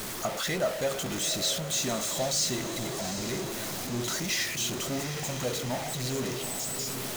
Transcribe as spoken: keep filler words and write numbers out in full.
Après la perte de ses soutiens français et anglais, l'Autriche se trouve complètement isolée.